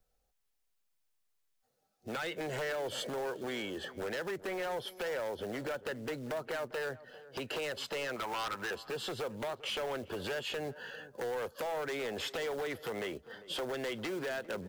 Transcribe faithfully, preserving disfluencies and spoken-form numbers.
Nightingale snort wheeze. When everything else fails and you got that big buck out there, he can't stand a lot of this. This is a buck showing possession or authority and stay away from me. So when they do that, a,